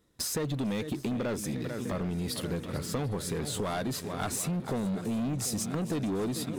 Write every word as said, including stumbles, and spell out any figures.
Sede do M E C em Brasília. Para o ministro da Educação, Rocieli Soares, assim como em índices anteriores,